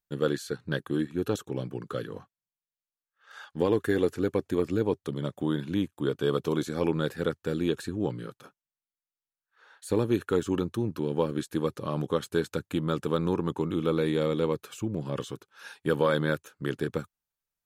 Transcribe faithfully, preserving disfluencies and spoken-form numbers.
Välissä näkyi jo taskulampun kajoa. Valokeilat lepattivat levottomina kuin liikkujat eivät olisi halunneet herättää liiaksi huomiota. Salavihkaisuuden tuntua vahvistivat aamukasteesta kimmeltävän nurmikon yllä leijailevat sumuharsot ja vaimeat, milteipä